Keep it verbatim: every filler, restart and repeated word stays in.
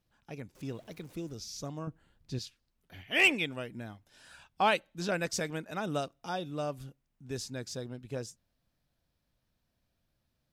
I can feel it. I can feel the summer just hanging right now. All right, this is our next segment, and I love I love this next segment because